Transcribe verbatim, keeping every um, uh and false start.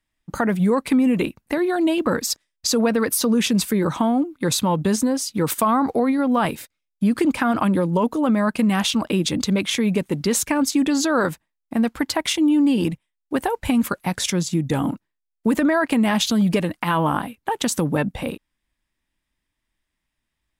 part of your community. They're your neighbors. So whether it's solutions for your home, your small business, your farm, or your life, you can count on your local American National agent to make sure you get the discounts you deserve and the protection you need without paying for extras you don't. With American National, you get an ally, not just a web page.